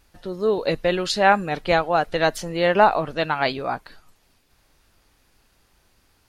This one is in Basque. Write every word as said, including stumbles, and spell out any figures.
Aipatu du epe luzean merkeago ateratzen direla ordenagailuak.